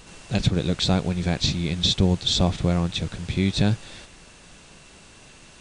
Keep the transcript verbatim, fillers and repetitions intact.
that's what it looks like when you've actually installed the software onto your computer.